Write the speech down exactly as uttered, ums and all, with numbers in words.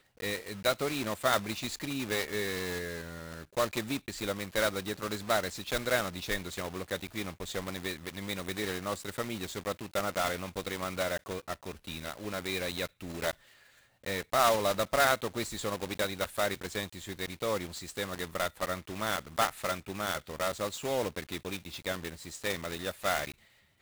Eh, da Torino Fabri ci scrive eh, qualche V I P si lamenterà da dietro le sbarre se ci andranno dicendo siamo bloccati qui, non possiamo ne- nemmeno vedere le nostre famiglie, soprattutto a Natale non potremo andare a, Co- a Cortina, una vera iattura. Eh, Paola da Prato, questi sono comitati d'affari presenti sui territori, un sistema che va frantumato, va frantumato, raso al suolo perché i politici cambiano il sistema degli affari